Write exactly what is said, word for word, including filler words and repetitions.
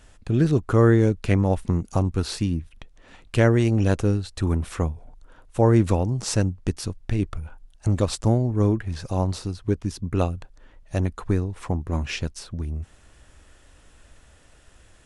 The little courier came often unperceived, carrying letters to and fro, for Yvonne sent bits of paper, and Gaston wrote his answers with his blood and a quill from Blanchette's wing.